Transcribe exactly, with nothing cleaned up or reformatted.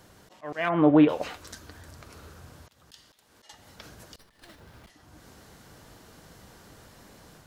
around the wheel.